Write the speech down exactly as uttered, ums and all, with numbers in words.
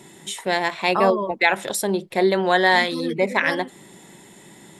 مش في حاجة وما اه. بيعرفش اصلا يتكلم ولا انت يدافع عن نفسه.